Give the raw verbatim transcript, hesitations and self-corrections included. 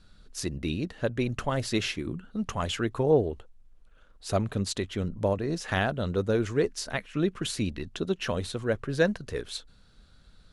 It indeed had been twice issued and twice recalled. Some constituent bodies had, under those writs, actually proceeded to the choice of representatives.